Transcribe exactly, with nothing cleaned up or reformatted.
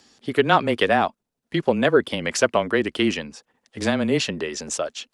He could not make it out. People never came except on great occasions, examination days and such.